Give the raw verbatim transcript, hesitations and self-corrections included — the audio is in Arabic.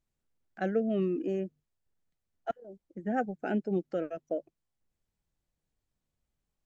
قال لهم ايه؟ اه، اذهبوا فانتم الطلقاء.